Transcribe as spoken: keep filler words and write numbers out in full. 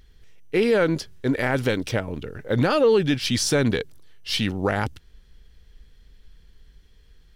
and an advent calendar. And not only did she send it, she wrapped